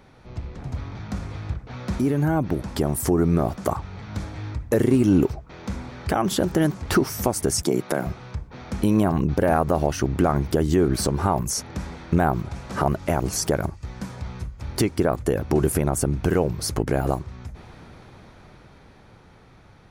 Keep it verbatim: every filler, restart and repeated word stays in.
I den här boken får du möta Rillo. Kanske inte den tuffaste skataren. Ingen bräda har så blanka hjul som hans, men han älskar den. Tycker att det borde finnas en broms på brädan.